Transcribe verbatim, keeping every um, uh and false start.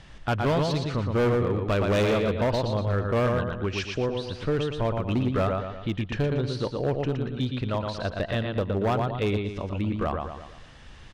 Advancing from Virgo by way of the bosom of her garment, which forms the first part of Libra, he determines the autumn equinox at the end of the one-eighth of Libra.